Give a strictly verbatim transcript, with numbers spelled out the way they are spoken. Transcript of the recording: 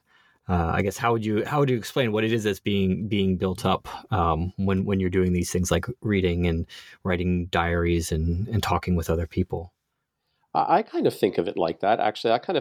uh, I guess how would you how would you explain what it is that's being being built up um, when when you're doing these things like reading and writing diaries and and talking with other people? I kind of think of it like that. Actually, I kind of